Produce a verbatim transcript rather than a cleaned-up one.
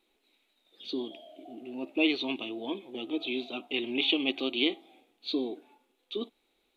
So we multiply this one by one. We are going to use that elimination method here. So two